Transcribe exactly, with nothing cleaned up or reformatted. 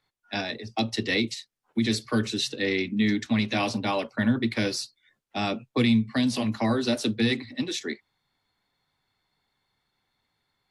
uh, is up to date. We just purchased a new twenty thousand dollars printer because uh, putting prints on cars, that's a big industry.